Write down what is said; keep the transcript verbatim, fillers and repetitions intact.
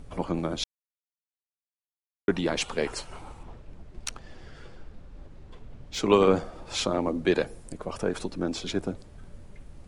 nog een uh, die hij spreekt. Zullen we samen bidden? Ik wacht even tot de mensen zitten.